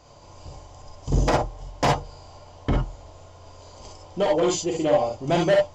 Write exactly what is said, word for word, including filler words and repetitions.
Not wasted if you know how. Remember,